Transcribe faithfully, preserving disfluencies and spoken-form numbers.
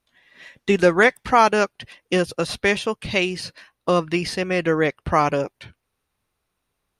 The direct product is a special case of the semidirect product.